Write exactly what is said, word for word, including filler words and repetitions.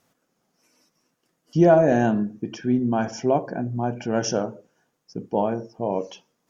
Here I am, between my flock and my treasure, the boy thought.